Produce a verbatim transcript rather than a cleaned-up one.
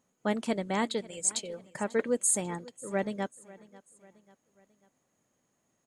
One can imagine these two, covered with sand, running up